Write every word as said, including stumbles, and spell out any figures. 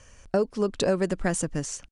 Oak looked over the precipice.